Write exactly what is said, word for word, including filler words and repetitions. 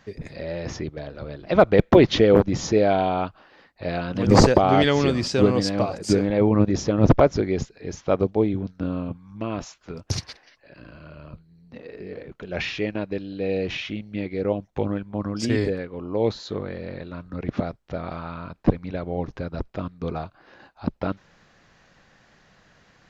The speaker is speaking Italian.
Eh sì, bella, bella. E vabbè, poi c'è Odissea eh, nello Odissea- duemilauno spazio, Odissea nello duemila spazio. duemilauno Odissea nello spazio, che è, è stato poi un eh, must. Eh, quella scena delle scimmie che rompono il Sì, monolite con l'osso e l'hanno rifatta tremila volte adattandola a tanti